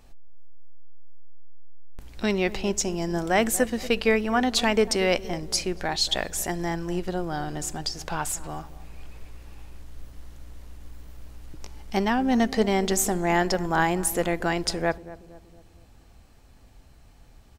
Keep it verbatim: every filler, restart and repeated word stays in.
When you're painting in the legs of a figure, you want to try to do it in two brush strokes and then leave it alone as much as possible. And now I'm going to put in just some random lines that are going to represent